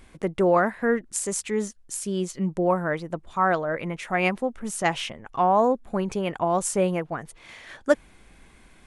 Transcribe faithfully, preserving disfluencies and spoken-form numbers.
At the door, her sisters seized and bore her to the parlor in a triumphal procession, all pointing and all saying at once, "Look,